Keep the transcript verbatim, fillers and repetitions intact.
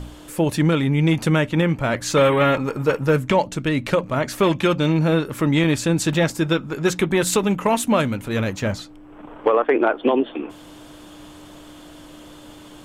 forty million, you need to make an impact, so uh, th th they've got to be cutbacks. Phil Gooden uh, from Unison suggested that th this could be a Southern Cross moment for the N H S. Well, I think that's nonsense.